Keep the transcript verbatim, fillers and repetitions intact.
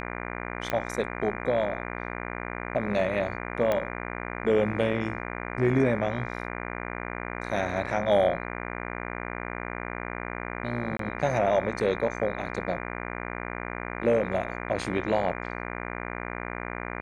ช็อกเสร็จปุ๊บก็ทำไงอ่ะก็เดินไปเรื่อยๆมั้งหาทางออกอืมถ้าหาทางออกไม่เจอก็คงอาจจะแบบเริ่มละเอาชีวิตรอด